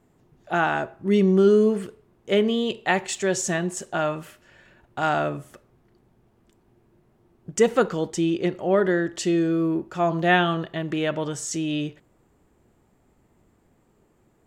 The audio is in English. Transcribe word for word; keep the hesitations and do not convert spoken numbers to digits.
uh, remove any extra sense of, of difficulty in order to calm down and be able to see